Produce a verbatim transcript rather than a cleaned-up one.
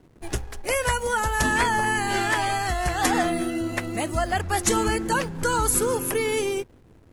Me duele el pecho de tanto sufrir.